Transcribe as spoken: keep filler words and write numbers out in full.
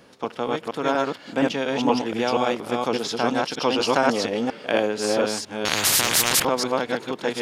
sportowej, która będzie umożliwiała wykorzystanie czy korzystanie z sportowych, tak jak tutaj